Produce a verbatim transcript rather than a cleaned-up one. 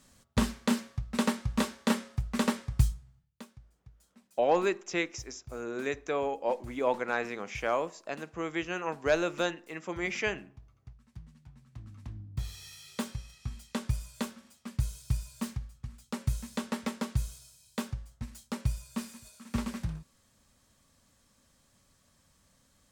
All it takes is a little reorganizing of shelves and the provision of relevant information.